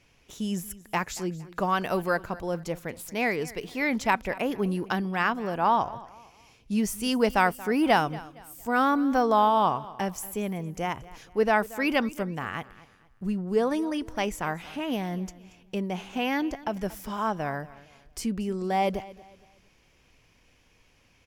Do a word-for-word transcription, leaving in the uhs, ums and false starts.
he's actually gone over a couple of different scenarios. But here in chapter eight, when you unravel it all, you see with our freedom from the law of sin and death, with our freedom from that, we willingly place our hand in the hand of the Father to be led